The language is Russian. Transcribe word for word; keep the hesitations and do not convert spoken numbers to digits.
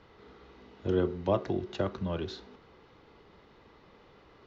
рэп батл чак норрис